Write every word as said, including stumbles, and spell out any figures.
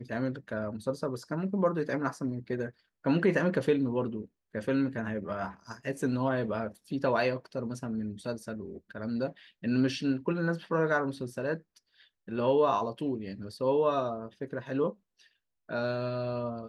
يتعمل كمسلسل، بس كان ممكن برضه يتعمل احسن من كده. كان ممكن يتعمل كفيلم برضه، كفيلم كان هيبقى احس ان هو هيبقى فيه توعية اكتر مثلا من المسلسل والكلام ده، ان مش كل الناس بتتفرج على المسلسلات اللي هو على طول يعني. بس هو فكرة حلوة. آه